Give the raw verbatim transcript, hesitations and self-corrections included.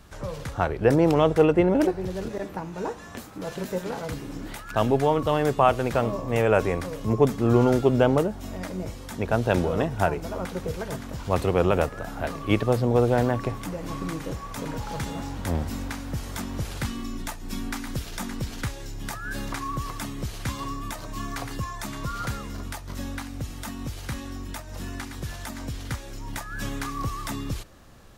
හරි. දැන් මේ මොනවද කරලා තියෙන්නේ මේකට? වෙනදට දැන් තම්බලා වතුර පෙරලා අරන් දෙන්නේ. තම්බුවාම තමයි මේ පාට නිකන් මේ වෙලා තියෙන්නේ. මොකොත් ලුණු මොකොත් දැම්මද? නෑ. නිකන් තම්බුවා නේ. හරි. වතුර පෙරලා ගත්තා. වතුර පෙරලා ගත්තා. හරි. ඊට පස්සේ මොකද කරන්නේ අක්කේ? දැන් අපි මේක පොඩ්ඩක් කරලා. හ්ම්.